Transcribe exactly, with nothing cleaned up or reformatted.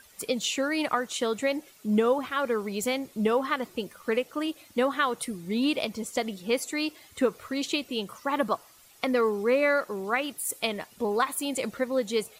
to ensuring our children know how to reason, know how to think critically, know how to read and to study history, to appreciate the incredible and the rare rights and blessings and privileges